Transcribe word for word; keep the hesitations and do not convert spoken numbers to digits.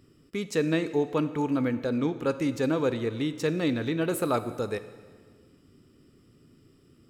P Chennai open ಟೂರ್ನಮೆಂಟನ್ನು ಪ್ರತಿ ಜನವರಿಯಲ್ಲಿ ಚೆನ್ನೈನಲ್ಲಿ ನಡೆಸಲಾಗುತ್ತದೆ.